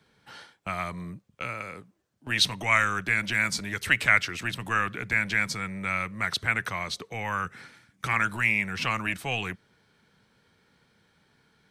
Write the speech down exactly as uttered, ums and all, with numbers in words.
um, uh, Reese McGuire or Dan Jansen. You got three catchers, Reese McGuire, Dan Jansen, and uh, Max Pentecost, or Connor Green or Sean Reed Foley.